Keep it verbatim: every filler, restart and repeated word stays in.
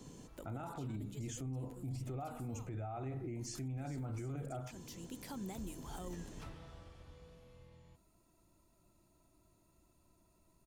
A Napoli gli sono intitolati un ospedale e il seminario maggiore a